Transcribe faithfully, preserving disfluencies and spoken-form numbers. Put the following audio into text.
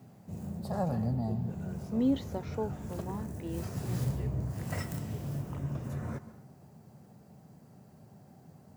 Мир сошел с ума, песня.